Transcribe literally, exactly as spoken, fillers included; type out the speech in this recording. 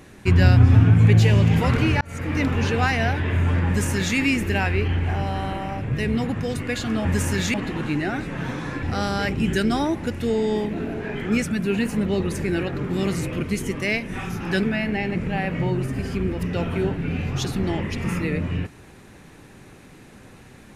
И да печелят квоти. Аз искам да им пожелая да са живи и здрави, да е много по-успешно да са живи от година и дано, като ние сме длъжници на българския народ, говоря за спортистите, да ме най-накрая български химн в Токио. Ще сме много щастливи.